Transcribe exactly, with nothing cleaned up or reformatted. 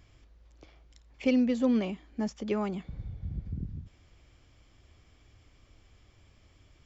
фильм безумные на стадионе